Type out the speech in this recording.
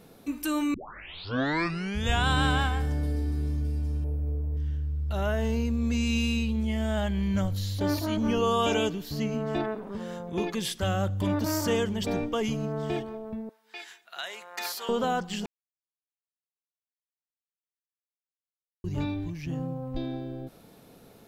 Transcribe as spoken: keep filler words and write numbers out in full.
Tumula ai minha Nossa Senhora do Cis, o que está a acontecer neste país? Ai que saudades de apogeu.